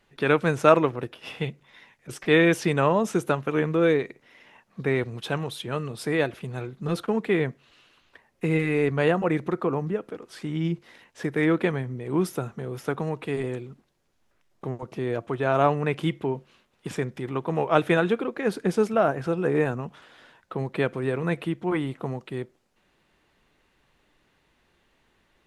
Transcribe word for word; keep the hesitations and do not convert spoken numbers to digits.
quiero pensarlo porque es que si no, se están perdiendo de, de mucha emoción, no sé, al final. No es como que eh, me vaya a morir por Colombia, pero sí, sí te digo que me, me gusta, me gusta como que, el- como que apoyar a un equipo y sentirlo como, al final yo creo que es- esa es la, esa es la idea, ¿no? Como que apoyar un equipo y como que